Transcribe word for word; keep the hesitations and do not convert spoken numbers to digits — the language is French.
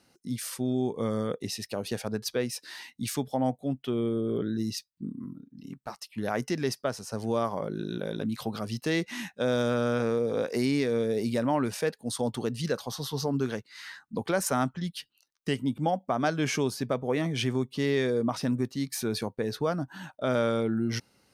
il faut, euh, et c'est ce qu'a réussi à faire Dead Space, il faut prendre en compte euh, les, les particularités de l'espace, à savoir la, la microgravité, euh, et euh, également le fait qu'on soit entouré de vide à trois cent soixante degrés. Donc là, ça implique techniquement pas mal de choses. C'est pas pour rien que j'évoquais euh, Martian Gothic sur P S un, euh, le jeu